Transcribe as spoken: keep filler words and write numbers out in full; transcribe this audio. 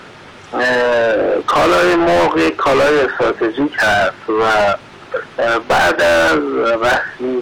کالای مرغ کالای استراتژیک هست و بعد از رسمی